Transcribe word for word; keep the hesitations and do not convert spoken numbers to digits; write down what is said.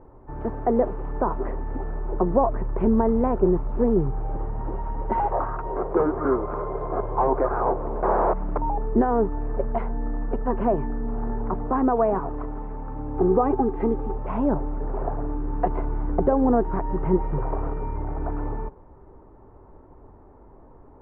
Just a little stuck. A rock has pinned my leg in the stream. Don't move. I'll get help. No, it, it's okay. I'll find my way out. I'm right on Trinity's tail. I, I don't want to attract attention.